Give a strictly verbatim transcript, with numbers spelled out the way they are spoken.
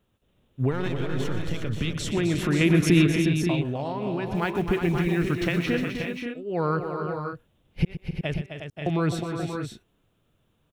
where they better sort of take a big swing in free agency along with Michael Pittman Junior's retention, or hit as homers